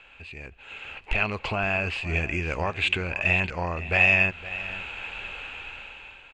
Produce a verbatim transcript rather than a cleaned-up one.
You had piano class, you had either orchestra and or band.